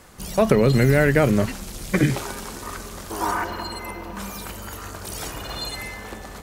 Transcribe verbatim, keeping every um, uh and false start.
I thought there was. Maybe I already got him though.